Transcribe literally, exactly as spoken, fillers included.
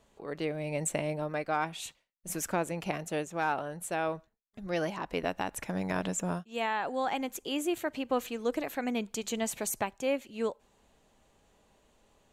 we're doing and saying, oh my gosh, this was causing cancer as well. And so I'm really happy that that's coming out as well. Yeah, well, and it's easy for people, if you look at it from an Indigenous perspective, you'll